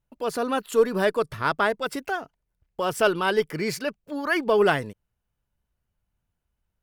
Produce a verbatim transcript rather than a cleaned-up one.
पसलमा चोरी भएको थाहा पाएपछि त पसल मालिक रिसले पुरै बौलाए नि।